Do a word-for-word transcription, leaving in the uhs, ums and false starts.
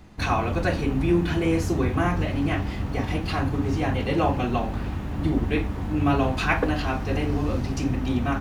เขาแล้วก็จะเห็นวิวทะเลสวยมากเลยอันนี้เนี่ยอยากให้ทางคุณวิทยาเนี่ยได้ลองมาลองอยู่ด้วยมาลองพักนะครับจะได้รู้ว่าจริงๆมันดีมาก